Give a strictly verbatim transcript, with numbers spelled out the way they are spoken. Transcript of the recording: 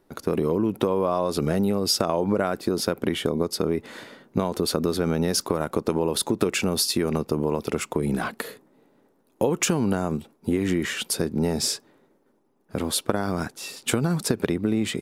ktorý oľutoval, zmenil sa, obrátil sa, prišiel k otcovi. No to sa dozvieme neskôr, ako to bolo v skutočnosti, ono to bolo trošku inak. O čom nám Ježiš chce dnes rozprávať? Čo nám chce priblížiť?